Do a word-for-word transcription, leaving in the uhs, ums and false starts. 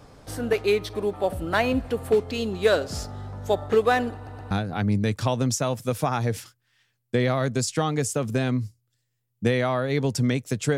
In the age group of nine to fourteen years for prevent. Uh, I mean, they call themselves the five. They are the strongest of them. They are able to make the trip.